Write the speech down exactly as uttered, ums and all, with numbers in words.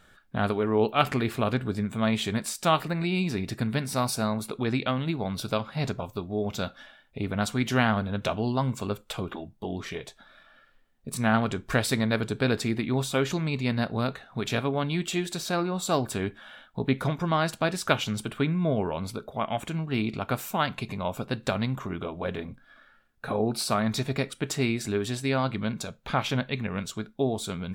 Now that we're all utterly flooded with information, it's startlingly easy to convince ourselves that we're the only ones with our head above the water, even as we drown in a double lungful of total bullshit. It's now a depressing inevitability that your social media network, whichever one you choose to sell your soul to, will be compromised by discussions between morons that quite often read like a fight kicking off at the Dunning-Kruger wedding. Cold scientific expertise loses the argument to passionate ignorance with awesome and